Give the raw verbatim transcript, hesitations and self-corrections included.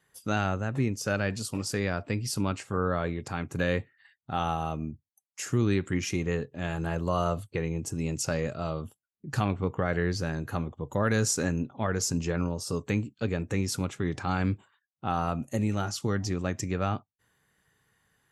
Uh, that being said, I just want to say uh, thank you so much for uh, your time today. Um, truly appreciate it. And I love getting into the insight of comic book writers and comic book artists and artists in general. So thank again, thank you so much for your time. Um, any last words you would like to give out?